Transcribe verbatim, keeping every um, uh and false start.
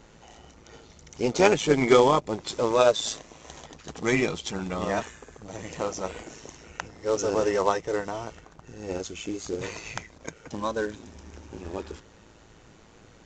The antenna shouldn't go up unless the radio's turned on. Yeah, it goes up. It goes up whether you like it or not. Yeah, that's what she said. The mother. You know what the.